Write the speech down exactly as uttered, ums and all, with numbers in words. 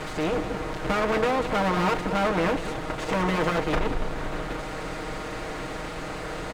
See, power windows, power locks, power mirrors, steering wheel is R T D.